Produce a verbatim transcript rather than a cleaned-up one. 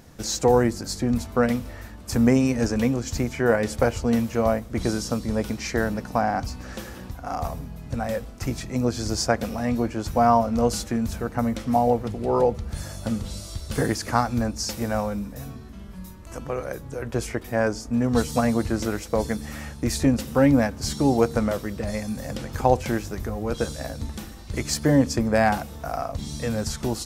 The stories that students bring, to me as an English teacher, I especially enjoy because it's something they can share in the class. Um, and I teach English as a second language as well, and those students who are coming from all over the world and various continents, you know, and, and our district has numerous languages that are spoken. These students bring that to school with them every day, and, and the cultures that go with it, and experiencing that um, in a school